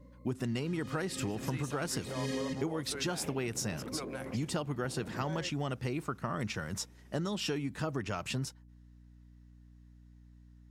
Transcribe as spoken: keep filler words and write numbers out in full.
with the Name Your Price tool from Progressive. It works just the way it sounds. You tell Progressive how much you want to pay for car insurance, and they'll show you coverage options